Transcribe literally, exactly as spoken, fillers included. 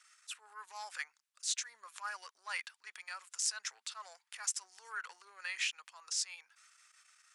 As we're revolving, a stream of violet light leaping out of the central tunnel cast a lurid illumination upon the scene.